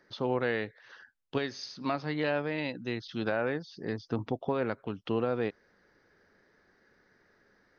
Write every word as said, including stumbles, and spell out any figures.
sobre, pues, más allá de, de ciudades, este, un poco de la cultura de